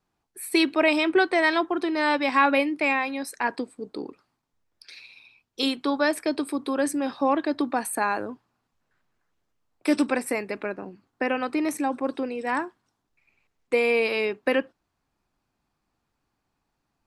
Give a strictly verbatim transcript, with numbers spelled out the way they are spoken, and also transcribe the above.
Si, por ejemplo, te dan la oportunidad de viajar veinte años a tu futuro y tú ves que tu futuro es mejor que tu pasado, que tu presente, perdón, pero no tienes la oportunidad de, pero